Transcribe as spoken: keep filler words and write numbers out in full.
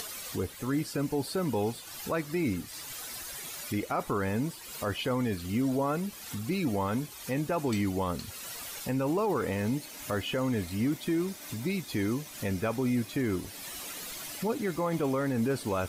with three simple symbols like these. The upper ends are shown as U one, V one, and W one, and the lower ends are shown as U two, V two, and W two. What you're going to learn in this lesson